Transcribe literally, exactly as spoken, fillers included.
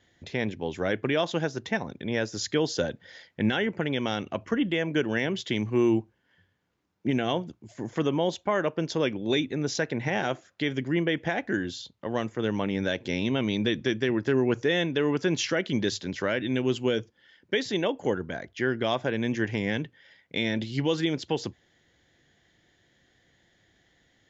intangibles, right? But he also has the talent and he has the skill set. And now you're putting him on a pretty damn good Rams team who, you know, for, for the most part, up until like late in the second half, gave the Green Bay Packers a run for their money in that game. I mean, they they, they were they were within they were within striking distance, right? And it was with basically no quarterback. Jared Goff had an injured hand, and he wasn't even supposed to